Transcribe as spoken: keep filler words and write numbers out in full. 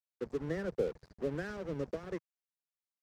It didn't manifest. Well, now when the body